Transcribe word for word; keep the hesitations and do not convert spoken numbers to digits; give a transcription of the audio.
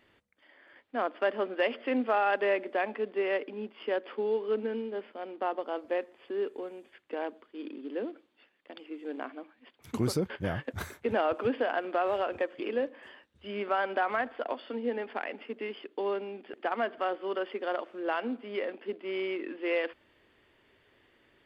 Ja, zweitausendsechzehn war der Gedanke der Initiatorinnen, das waren Barbara Wetzel und Gabriele. Ich weiß gar nicht, wie sie mit Nachnamen heißt. Grüße, ja. Genau, Grüße an Barbara und Gabriele. Die waren damals auch schon hier in dem Verein tätig und damals war es so, dass hier gerade auf dem Land die N P D sehr